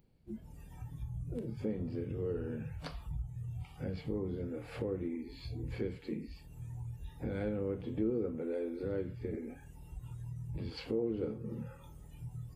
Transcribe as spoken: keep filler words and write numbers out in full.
things that were, I suppose, in the forties and fifties. And I don't know what to do with them, but I'd like to dispose of them.